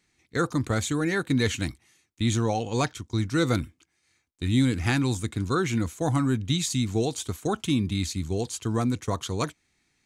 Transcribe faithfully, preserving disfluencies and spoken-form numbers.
air compressor, and air conditioning. These are all electrically driven. The unit handles the conversion of four hundred D C volts to fourteen D C volts to run the truck's electric.